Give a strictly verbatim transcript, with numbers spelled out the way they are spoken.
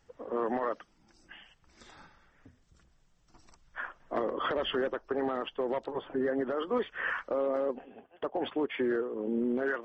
Мурат. Хорошо, я так понимаю, что вопроса я не дождусь. В таком случае, наверное,